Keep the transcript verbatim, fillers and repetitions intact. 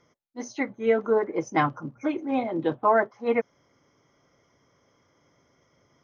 Mister Gielgud is now completely and authoritatively